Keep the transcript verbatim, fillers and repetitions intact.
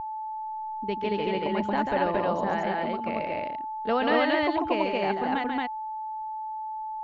de que, de que, de cómo está, pero, pero, o sea, es como que... Lo bueno de él es como que la forma